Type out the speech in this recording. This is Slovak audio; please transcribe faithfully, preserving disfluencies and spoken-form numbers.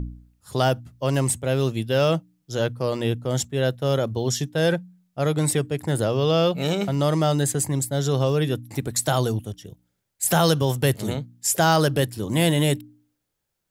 chlap o ňom spravil video, že ako on je konšpirátor a bullshitter a Rogan si ho pekne zavolal mm-hmm. a normálne sa s ním snažil hovoriť a typek stále útočil. Stále bol v betli. Mm-hmm. Stále betlil. Nie, nie, nie.